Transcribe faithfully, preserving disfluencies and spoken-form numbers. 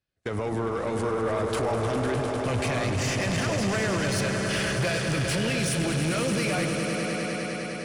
Of over over uh, twelve hundred. Okay. And how rare is it that the police would know the idea?